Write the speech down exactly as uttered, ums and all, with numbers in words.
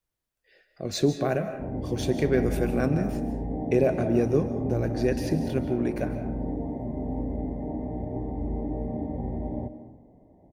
El seu pare, José Quevedo Fernández, era aviador de l'exèrcit republicà.